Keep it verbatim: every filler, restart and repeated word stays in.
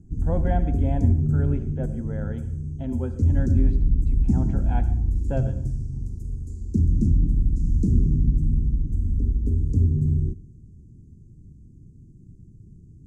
The program began in early February and was introduced to counteract seven.